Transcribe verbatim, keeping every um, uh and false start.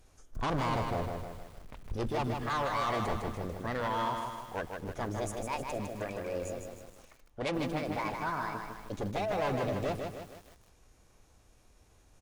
automatically. If you have a power outage or you turn the printer off or it becomes disconnected for any reason, whenever you turn it back on, it can very well get a different